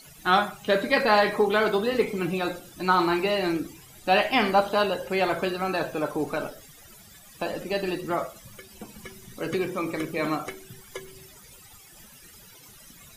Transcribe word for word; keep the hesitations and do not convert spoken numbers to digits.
Ja, jag tycker att det här är coolare och då blir det liksom en helt en annan grej. Det här är enda stället på hela skivan där jag spelar korskälla. Jag tycker att det är lite bra. Och jag tycker det funkar med temat.